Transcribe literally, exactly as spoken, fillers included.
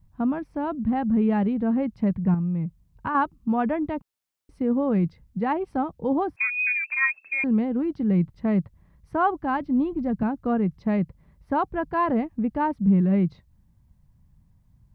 हमर सब भाय भैयारी रहैत छथि गाम में। आब मॉडर्न टेक्नोलॉजी सेहो अछि, जाहिसँ ओहो में रुचि लैत छथि। सब काज नीक जकाँ करैत छथि। सब प्रकारे विकास भेल अछि।